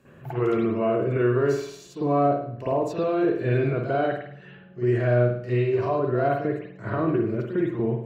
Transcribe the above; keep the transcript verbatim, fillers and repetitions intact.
Put it in the bottom. In the reverse slot ball toy, and in the back we have a holographic Houndoom. That's pretty cool.